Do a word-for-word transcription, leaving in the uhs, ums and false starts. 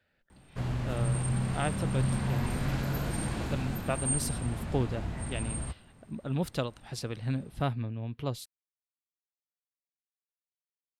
آآ أعتقد يعني بعض ال بعض النسخ المفقودة، يعني م المفترض بحسب اللي أنا فاهمه من OnePlus